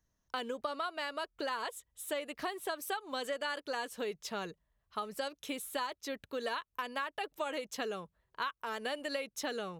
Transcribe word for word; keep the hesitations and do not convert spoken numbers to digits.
अनुपमा मैमक क्लास सदिखन सबसँ मजेदार क्लास होइत छल। हमसभ खिस्सा, चुटकुला आ नाटक पढ़ैत छलहुँ आ आनन्द लैत छलहुँ।